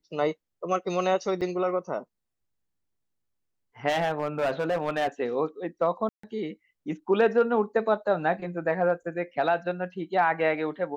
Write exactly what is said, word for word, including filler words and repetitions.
নাই। তোমার কি মনে আছে ওই দিনগুলোর কথা? হ্যাঁ, হ্যাঁ বন্ধু আসলে মনে আছে। ও ওই তখন কি স্কুলের জন্য উঠতে পারতাম না, কিন্তু দেখা যাচ্ছে যে খেলার জন্য ঠিকই আগে আগে উঠে